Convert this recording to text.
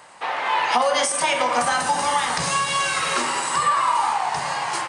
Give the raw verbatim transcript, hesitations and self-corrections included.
Hold this table because I move around.